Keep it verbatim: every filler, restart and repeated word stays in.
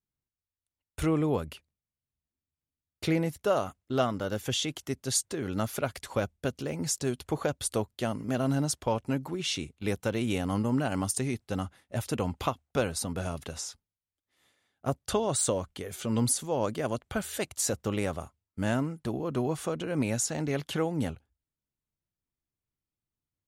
Prolog. Clinifda landade försiktigt det stulna fraktskeppet längst ut på skeppsdockan medan hennes partner Guishi letade igenom de närmaste hytterna efter de papper som behövdes. Att ta saker från de svaga var ett perfekt sätt att leva, men då och då förde det med sig en del krångel.